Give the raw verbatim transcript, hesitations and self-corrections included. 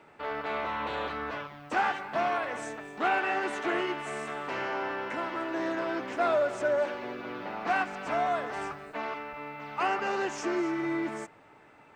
Rough toys under the sheets.